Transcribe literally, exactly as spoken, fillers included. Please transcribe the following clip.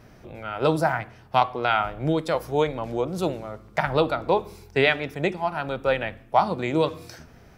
lâu dài, hoặc là mua cho phụ huynh mà muốn dùng càng lâu càng tốt thì em Infinix Hot hai mươi Play này quá hợp lý luôn.